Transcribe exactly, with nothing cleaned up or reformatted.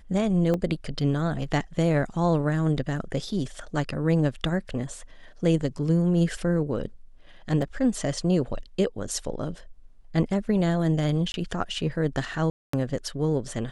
Then nobody could deny that there, all round about the heath, like a ring of darkness, lay the gloomy fir-wood, and the princess knew what it was full of, and every now and then she thought she heard the howling of its wolves and